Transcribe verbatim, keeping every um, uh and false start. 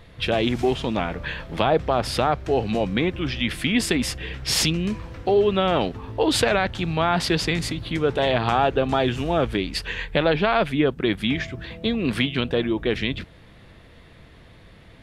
Jair Bolsonaro vai passar por momentos difíceis, sim ou não? Ou será que Márcia Sensitiva está errada mais uma vez? Ela já havia previsto em um vídeo anterior que a gente